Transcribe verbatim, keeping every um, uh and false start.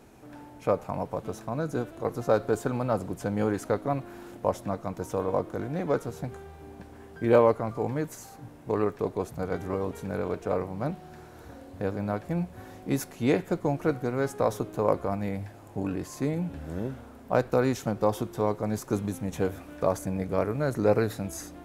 Շատ համապատասխանեց եւ կարծես այդպես էլ մնաց, գուցե մի օր իսկական պաշտոնական տեսարողակ կլինի, բայց ասենք իրավական կողմից բոլոր տոկոսները այդ ռոյալթիները վճարվում են հեղինակին, իսկ երգը կոնկրետ գրվեց տասութ թվականի հուլիսին, այդ տարի հիշում եմ տասութ թվականի սկզբից մինչև տասնինը գարունը, այս լրիվ սենց